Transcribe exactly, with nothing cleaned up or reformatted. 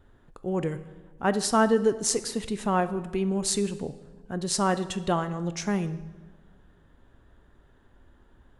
order, I decided that the six fifty-five would be more suitable and decided to dine on the train.